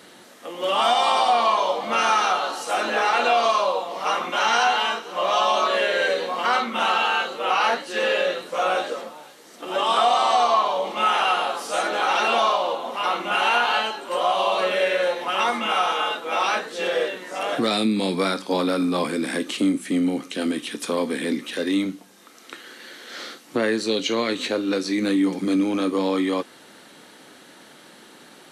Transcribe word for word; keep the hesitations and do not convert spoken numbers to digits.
اللهم صل على محمد وآل محمد وعجل فرجهم. اللهم صل على محمد وآل محمد وعجل فرجهم. و اما بعد قال الله الحکیم فی محکم کتابه الکریم و اذا جاءک الذین یؤمنون بآیات